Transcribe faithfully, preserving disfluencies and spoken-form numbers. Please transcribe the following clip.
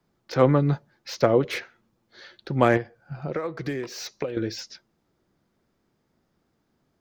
Tomen Stauch to my Rock This playlist.